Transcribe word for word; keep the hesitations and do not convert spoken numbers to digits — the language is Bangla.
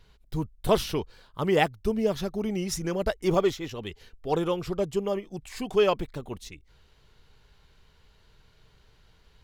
দুর্ধর্ষ! আমি একদমই আশা করিনি সিনেমাটা এভাবে শেষ হবে। পরের অংশটার জন্য আমি উৎসুক হয়ে অপেক্ষা করছি।